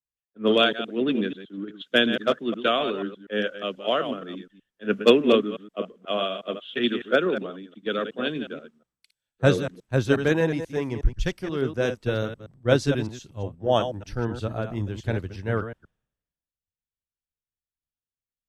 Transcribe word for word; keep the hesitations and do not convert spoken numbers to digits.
and the lack of willingness to expend a couple of dollars of our money and a boatload of, of, uh, of state or federal money to get our planning done. Has has there been anything in particular that uh, residents uh, want in terms of, I mean, there's kind of a generic